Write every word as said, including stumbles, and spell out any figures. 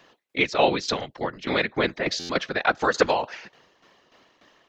It's always so important. Joanna Quinn, thanks so much for that. First of all,